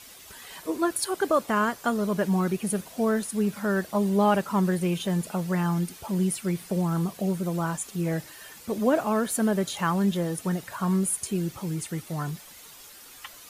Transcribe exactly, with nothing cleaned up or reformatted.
Let's talk about that a little bit more because, of course, we've heard a lot of conversations around police reform over the last year. But what are some of the challenges when it comes to police reform?